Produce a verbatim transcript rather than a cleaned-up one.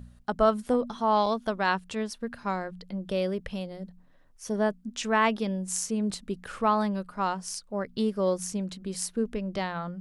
Above the hall the rafters were carved and gaily painted, so that dragons seemed to be crawling across or eagles seemed to be swooping down.